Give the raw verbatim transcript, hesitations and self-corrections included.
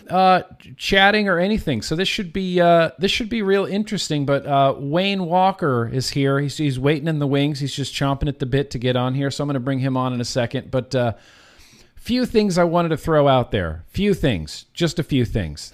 uh, chatting or anything. So this should be uh, this should be real interesting. But uh, Wayne Walker is here. He's, he's waiting in the wings. He's just chomping at the bit to get on here. So I'm going to bring him on in a second. But uh, few things I wanted to throw out there. Few things. Just a few things.